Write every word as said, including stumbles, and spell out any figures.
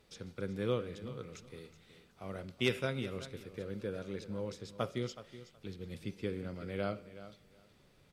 los emprendedores, ¿no?, de los que ahora empiezan y a los que efectivamente darles nuevos espacios les beneficia de una manera